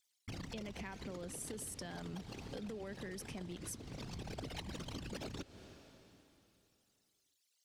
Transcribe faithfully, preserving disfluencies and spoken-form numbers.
in a capitalist system, the workers can be exploited.